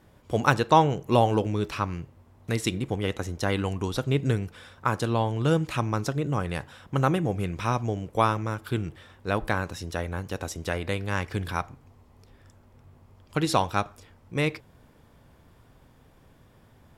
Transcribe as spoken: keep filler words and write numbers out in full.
ผมอาจจะต้องลองลงมือทำในสิ่งที่ผมอยากตัดสินใจลงดูสักนิดนึงอาจจะลองเริ่มทำมันสักนิดหน่อยเนี่ยมันทำให้ผมเห็นภาพมุมกว้างมากขึ้นแล้วการตัดสินใจนั้นจะตัดสินใจได้ง่ายขึ้นครับข้อที่สองครับ make